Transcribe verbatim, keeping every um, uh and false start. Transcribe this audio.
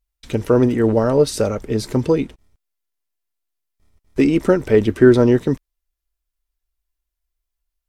confirming that your wireless setup is complete. The ePrint page appears on your computer.